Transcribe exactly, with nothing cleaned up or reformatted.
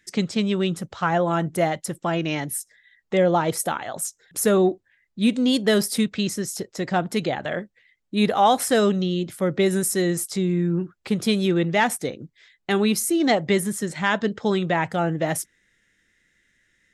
continuing to pile on debt to finance their lifestyles. So you'd need those two pieces to, to come together. You'd also need for businesses to continue investing. And we've seen that businesses have been pulling back on investment